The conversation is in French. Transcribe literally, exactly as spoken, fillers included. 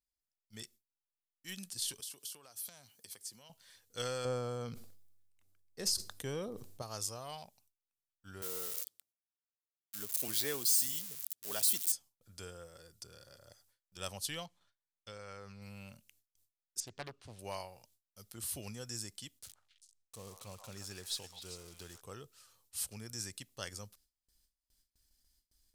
Mais une, sur, sur, sur la fin, effectivement, euh, est-ce que, par hasard, le, le projet aussi, pour la suite de, de, de l'aventure, euh, c'est pas de pouvoir un peu fournir des équipes quand, quand, quand les élèves sortent de, de l'école, fournir des équipes, par exemple,